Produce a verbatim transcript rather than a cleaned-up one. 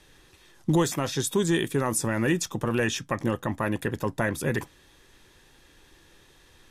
Гость нашей студии – финансовый аналитик, управляющий партнер компании Capital Times Эрик.